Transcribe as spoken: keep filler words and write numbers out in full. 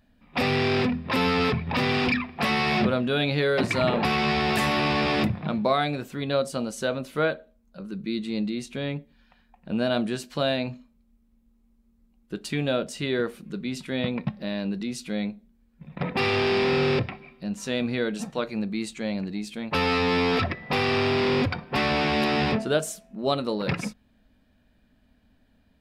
What I'm doing here is um, I'm barring the three notes on the seventh fret of the B, G, and D string, and then I'm just playing the two notes here, for the B string and the D string, and same here, just plucking the B string and the D string. So that's one of the licks.